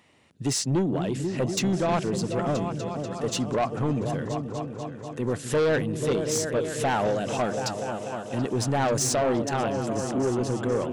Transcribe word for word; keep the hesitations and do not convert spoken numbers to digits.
This new wife had two daughters of her own that she brought home with her. They were fair in face, but foul at heart, and it was now a sorry time for the poor little girl.